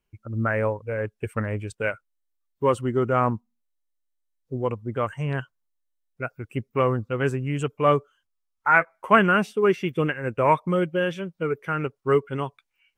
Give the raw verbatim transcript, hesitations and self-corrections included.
and the male, there are different ages there. So as we go down, what have we got here? Let it keep flowing. So there's a user flow. Uh, quite nice the way she's done it in a dark mode version. So it's kind of broken up